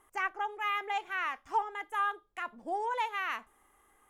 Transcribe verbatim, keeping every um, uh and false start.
จากโรงแรมเลยค่ะโทรมาจองกับฮู้เลยค่ะ